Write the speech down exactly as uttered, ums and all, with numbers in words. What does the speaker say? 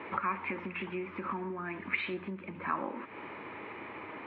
Cost has introduced a home line of sheeting and towels.